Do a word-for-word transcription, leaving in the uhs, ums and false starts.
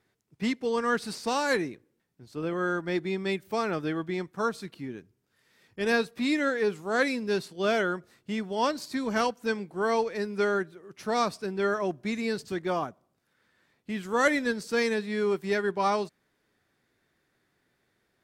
people in our society. And so they were maybe being made fun of. They were being persecuted. And as Peter is writing this letter, he wants to help them grow in their trust and their obedience to God. He's writing and saying, as you, if you have your Bibles,